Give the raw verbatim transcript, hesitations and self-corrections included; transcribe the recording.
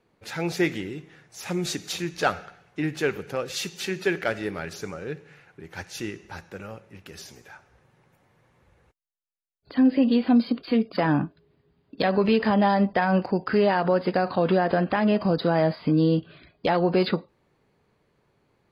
창세기 삼십칠 장 일 절부터 십칠 절까지의 말씀을 우리 같이 받들어 읽겠습니다. 창세기 삼십칠 장. 야곱이 가나안 땅 곧 그의 아버지가 거류하던 땅에 거주하였으니 야곱의 족